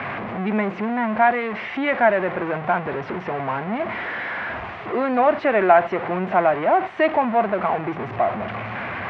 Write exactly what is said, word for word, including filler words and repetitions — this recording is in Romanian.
dimensiunea în care fiecare reprezentant de resurse umane, în orice relație cu un salariat, se comportă ca un business partner.